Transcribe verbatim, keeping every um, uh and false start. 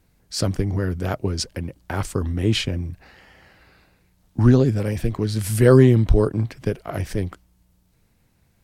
something where that was an affirmation really that I think was very important, that I think